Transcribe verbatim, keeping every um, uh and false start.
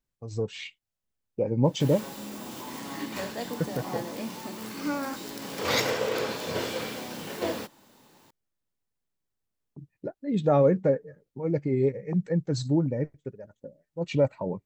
ما تهزرش. يعني الماتش ده. انت متأكد يعني ايه؟ لا ماليش دعوه انت. بقول لك ايه، انت انت زبون لعبت في الماتش بقى اتحول.